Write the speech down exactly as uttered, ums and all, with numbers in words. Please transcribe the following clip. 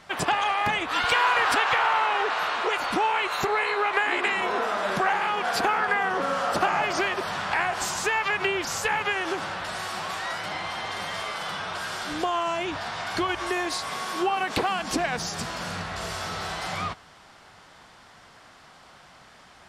Tie, got it to go with point three remaining. Brown Turner ties it at seventy-seven. My goodness, what a contest.